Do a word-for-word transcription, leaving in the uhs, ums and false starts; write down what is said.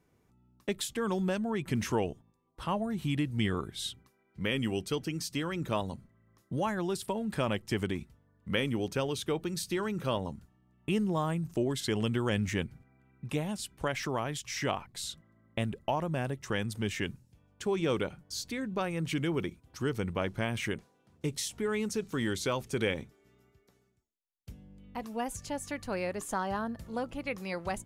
external memory control, power heated mirrors, manual tilting steering column, wireless phone connectivity, manual telescoping steering column, inline four-cylinder engine, gas pressurized shocks, and automatic transmission. Toyota, steered by ingenuity, driven by passion. Experience it for yourself today. At Westchester Toyota Scion, located near West